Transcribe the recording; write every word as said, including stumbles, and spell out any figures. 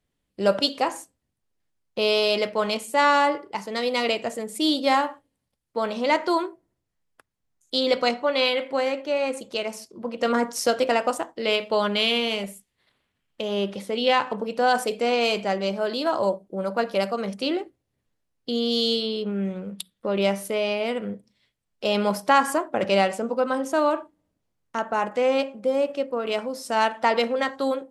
lo picas, eh, le pones sal, haces una vinagreta sencilla, pones el atún y le puedes poner, puede que si quieres un poquito más exótica la cosa, le pones, eh, que sería un poquito de aceite de, tal vez de oliva o uno cualquiera comestible. Y mm, podría ser eh, mostaza para que le alce un poco más el sabor. Aparte de que podrías usar tal vez un atún